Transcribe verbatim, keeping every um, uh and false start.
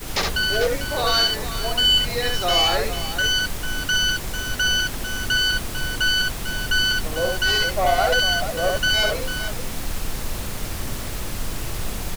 forty-five and twenty P S I. Below forty-five, above twenty.